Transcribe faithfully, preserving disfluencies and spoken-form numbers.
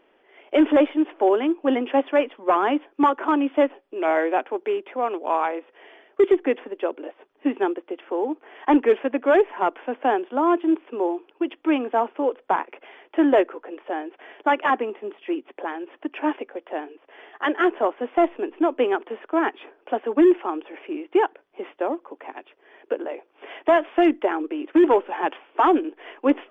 Inflation's falling. Will interest rates rise? Mark Carney says, no, that would be too unwise, which is good for the jobless, whose numbers did fall, and good for the growth hub for firms large and small, which brings our thoughts back to local concerns, like Abington Street's plans for traffic returns, and Atos assessments not being up to scratch, plus a wind farm's refused. Yep, historical catch. But lo, that's so downbeat. We've also had fun with